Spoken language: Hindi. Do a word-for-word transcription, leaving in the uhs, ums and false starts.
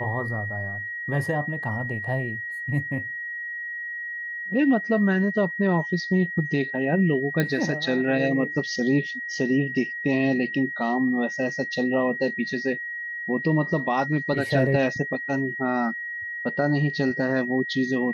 बहुत ज्यादा यार। वैसे आपने कहाँ देखा है? अरे मतलब मैंने तो अपने ऑफिस में ही खुद देखा यार, लोगों का जैसा चल रहा है, अरे मतलब शरीफ शरीफ दिखते हैं लेकिन काम वैसा ऐसा चल रहा होता है पीछे से। वो तो मतलब बाद में पता इशारे। चलता है, ऐसे पता नहीं, हाँ, पता नहीं चलता है वो चीजें